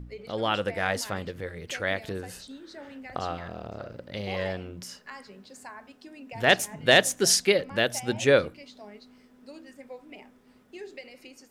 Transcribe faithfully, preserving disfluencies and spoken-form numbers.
a lot of the guys find it very attractive, uh, and that's that's the skit, that's the joke.